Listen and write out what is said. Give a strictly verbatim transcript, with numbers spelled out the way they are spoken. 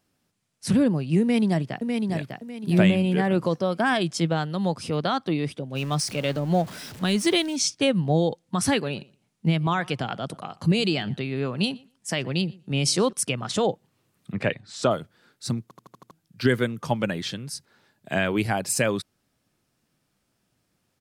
それよりも有名になりたい有名になりたい有名になることが一番の目標だという人もいますけれども、まあ、いずれにしても、まあ、最後にねマーケターだとかコメディアンというように最後に名詞をつけましょう。 Okay, so some driven combinations、uh, we had sales